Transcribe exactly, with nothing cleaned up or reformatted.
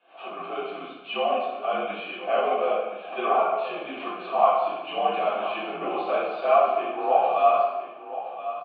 to refer to as joint ownership. However, there are two different types of joint ownership, and real estate salespeople are often asked